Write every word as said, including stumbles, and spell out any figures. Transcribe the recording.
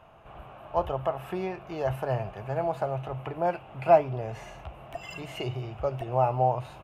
Otro perfil y de frente. Tenemos a nuestro primer Reines. Y sí, continuamos.